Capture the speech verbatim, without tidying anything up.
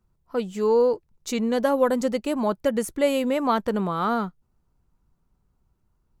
ஐயோ, சின்னதா உடைஞ்சதுக்கே மொத்த டிஸ்ப்ளேயுமே மாத்தணுமா?